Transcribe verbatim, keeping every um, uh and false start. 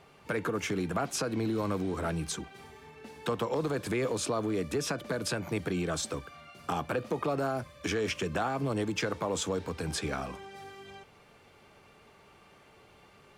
prekročili dvadsať miliónovú hranicu. Toto odvetvie oslavuje desaťpercentný prírastok a predpokladá, že ešte dávno nevyčerpalo svoj potenciál.